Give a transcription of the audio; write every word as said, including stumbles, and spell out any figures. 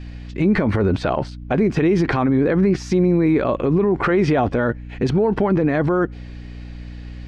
income for themselves. I think today's economy, with everything seemingly a, a little crazy out there, is more important than ever